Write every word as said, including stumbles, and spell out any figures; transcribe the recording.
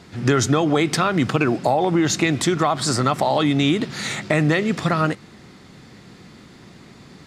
There's no wait time. You put it all over your skin. Two drops is enough, all you need. And then you put on